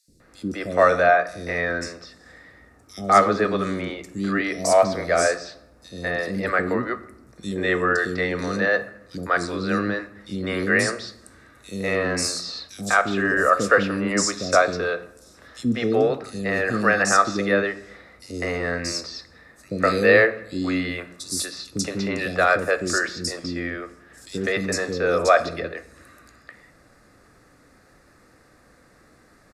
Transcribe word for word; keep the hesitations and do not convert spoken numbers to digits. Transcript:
be a part of that, and I was able to meet three awesome guys and in my core group. And they were Daniel Monette, Michael Zimmerman, Ian Grahams, and after our freshman year, we decided to be bold and rent a house together, and from there, we just continued to dive headfirst into faith and into life together.